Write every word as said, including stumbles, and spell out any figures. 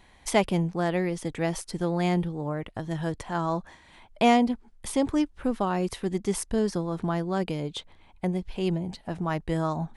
Second letter is addressed to the landlord of the hotel and simply provides for the disposal of my luggage and the payment of my bill.